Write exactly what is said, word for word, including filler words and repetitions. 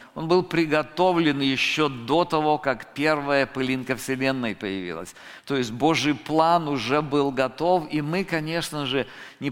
Он был приготовлен еще до того, как первая пылинка Вселенной появилась. То есть Божий план уже был готов, и мы, конечно же, не